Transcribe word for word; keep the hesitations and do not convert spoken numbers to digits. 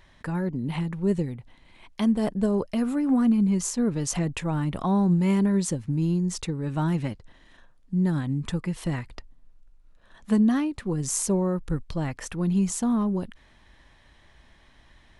garden had withered, and that though every one in his service had tried all manners of means to revive it, none took effect. The knight was sore perplexed when he saw what